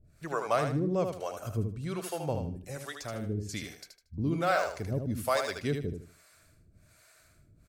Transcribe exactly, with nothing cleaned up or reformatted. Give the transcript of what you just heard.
You remind your loved one of a beautiful moment every time they see it. Blue Nile can help you find the gift.